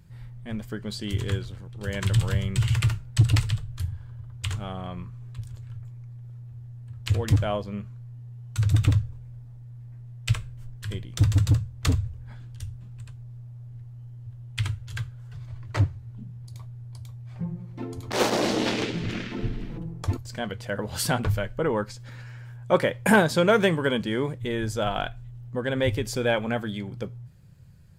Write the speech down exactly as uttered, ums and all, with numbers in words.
and the frequency is random range, um, forty thousand eighty. It's kind of a terrible sound effect, but it works. Okay, so another thing we're going to do is uh, we're going to make it so that whenever you the